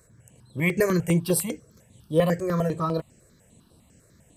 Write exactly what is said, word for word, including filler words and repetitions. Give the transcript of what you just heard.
వీటినే మనం థింక్ చేసి ఏ రకంగా మనకి కాంగ్రెస్